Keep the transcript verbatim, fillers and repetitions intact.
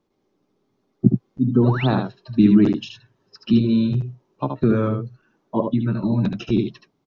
You don't have to be rich, skinny, popular, or even own a kid.